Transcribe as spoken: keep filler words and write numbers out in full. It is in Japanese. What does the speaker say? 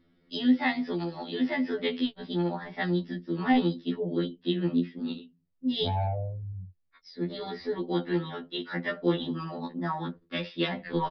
有酸素も、有酸素だけの日も挟みつつ、毎日ほぼ行ってるんですね。で、それをすることによって肩こりも治ったし、あとは、